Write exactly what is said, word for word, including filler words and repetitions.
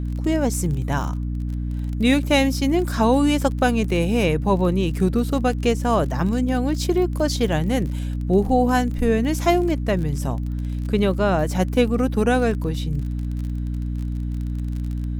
구해왔습니다. 뉴욕타임스는 가오위의 석방에 대해 법원이 교도소 밖에서 남은 형을 치를 것이라는 모호한 표현을 사용했다면서 그녀가 자택으로 돌아갈 것인